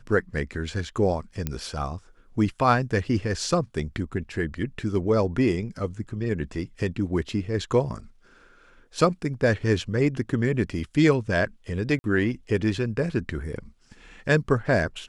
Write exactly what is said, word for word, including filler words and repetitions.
brickmakers has gone in the South, we find that he has something to contribute to the well-being of the community into which he has gone, something that has made the community feel that, in a degree, it is indebted to him, and perhaps